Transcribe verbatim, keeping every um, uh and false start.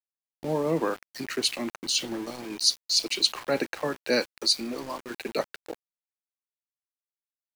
Moreover, interest on consumer loans, such as credit card debt, was no longer deductible.